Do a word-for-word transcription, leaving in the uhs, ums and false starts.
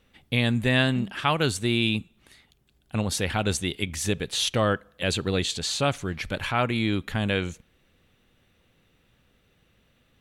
And then how does the, I don't want to say how does the exhibit start as it relates to suffrage, but how do you kind of